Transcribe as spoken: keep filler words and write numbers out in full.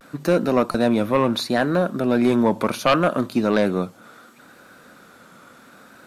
de l'Acadèmia Valenciana de la Llengua o persona en qui delegue.